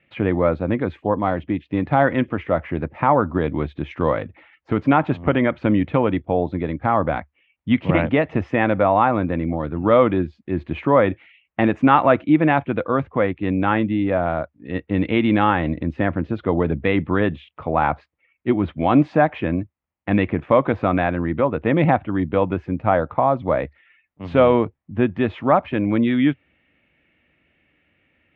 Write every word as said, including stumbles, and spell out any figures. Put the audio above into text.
yesterday was, I think it was Fort Myers Beach, the entire infrastructure, the power grid was destroyed. So it's not just mm-hmm. putting up some utility poles and getting power back. You can't right. get to Sanibel Island anymore. The road is is destroyed. And it's not like even after the earthquake in ninety, uh, in eighty-nine in San Francisco, where the Bay Bridge collapsed, it was one section and they could focus on that and rebuild it. They may have to rebuild this entire causeway. Mm-hmm. So the disruption, when you use